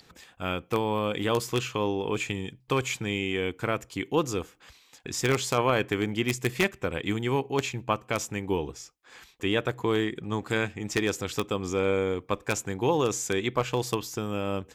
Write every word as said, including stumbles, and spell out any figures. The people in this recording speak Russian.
то я услышал очень точный краткий отзыв. Сереж Сова – это евангелист эффектора, и у него очень подкастный голос. И я такой, ну-ка, интересно, что там за подкастный голос, и пошел, собственно,